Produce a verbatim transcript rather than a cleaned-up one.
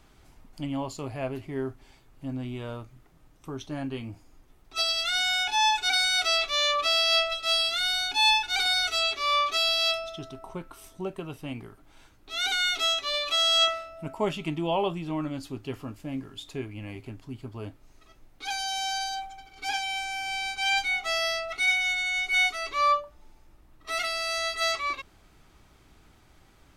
And you also have it here in the uh, first ending. It's just a quick flick of the finger. And of course you can do all of these ornaments with different fingers too. You know, you can, you can play.